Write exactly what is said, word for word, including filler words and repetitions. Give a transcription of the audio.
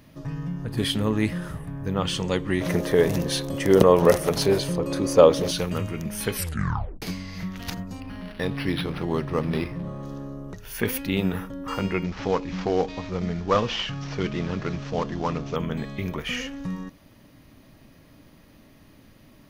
Additionally, the National Library contains journal references for two thousand seven hundred fifty entries of the word Rumney, one thousand five hundred forty-four of them in Welsh, one thousand three hundred forty-one of them in English.